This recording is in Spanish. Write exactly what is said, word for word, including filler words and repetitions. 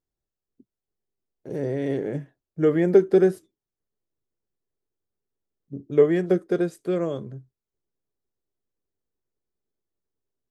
Eh, lo vi en Doctor Es- lo vi en Doctor Stone.